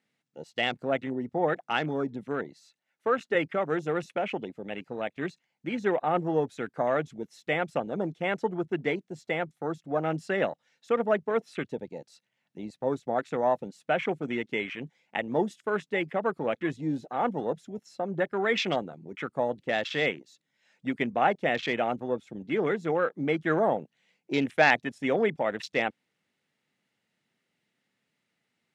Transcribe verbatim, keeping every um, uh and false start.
The Stamp Collecting Report, I'm Lloyd DeVries. First Day covers are a specialty for many collectors. These are envelopes or cards with stamps on them and canceled with the date the stamp first went on sale, sort of like birth certificates. These postmarks are often special for the occasion, and most First Day cover collectors use envelopes with some decoration on them, which are called cachets. You can buy cachet envelopes from dealers or make your own. In fact, it's the only part of stamp